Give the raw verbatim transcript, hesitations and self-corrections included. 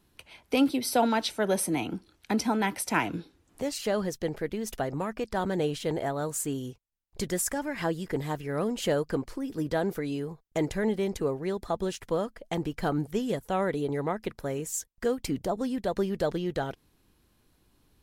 Thank you so much for listening. Until next time. This show has been produced by Market Domination, L L C. To discover how you can have your own show completely done for you and turn it into a real published book and become the authority in your marketplace, go to w w w dot